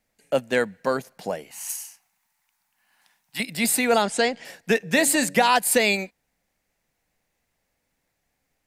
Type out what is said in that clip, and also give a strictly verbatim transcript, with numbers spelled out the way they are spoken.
of their birthplace. Do you, do you see what I'm saying? This is God saying,